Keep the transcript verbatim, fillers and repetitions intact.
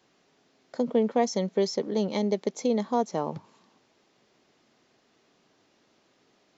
Cochrane Crescent, Prinsep Link and The Patina Hotel